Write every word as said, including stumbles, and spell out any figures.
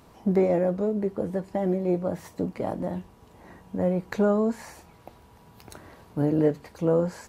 bearable because the family was together, very close. We lived close